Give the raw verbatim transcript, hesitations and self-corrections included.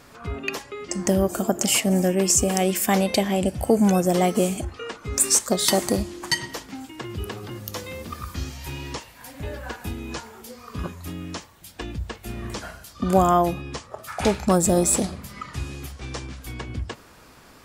তো দেখো কত সুন্দর হইছে আর এই পানিটা খাইলে খুব মজা লাগে ফুচকার সাথে ওয়াও খুব মজা হইছে